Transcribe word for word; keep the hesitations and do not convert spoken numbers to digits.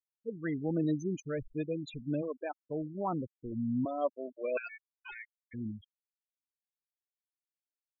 Every woman is interested and should know about the wonderful Marvel world.